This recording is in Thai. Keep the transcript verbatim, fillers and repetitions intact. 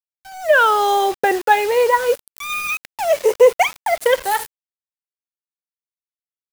no เป็นไปไม่ได้